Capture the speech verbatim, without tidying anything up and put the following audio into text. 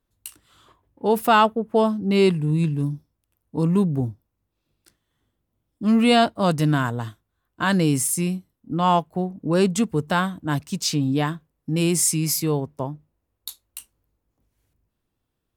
ofe akwụkwọ na-elu ilu, olugbo, nri ọdịnala a na-esi n'ọkụ wee jupụta na kichin ya na-esi isi ụtọ.